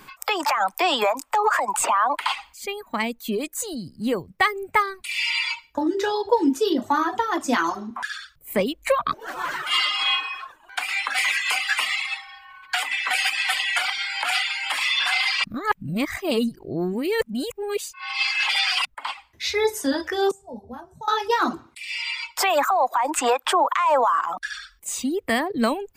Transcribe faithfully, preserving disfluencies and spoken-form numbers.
队长队员都很强，身怀绝技有担当，同舟共济划大桨，贼壮。啊，没还有呀，你我诗词歌赋玩花样，最后环节助爱网，齐德龙